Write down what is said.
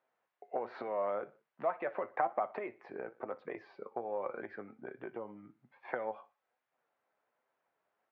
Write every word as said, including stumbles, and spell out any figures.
och så verkar folk tappa aptit på något vis. Och liksom de får